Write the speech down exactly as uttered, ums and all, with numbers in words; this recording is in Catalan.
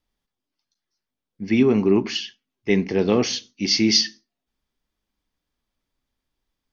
Viu en grups d'entre dos i sis.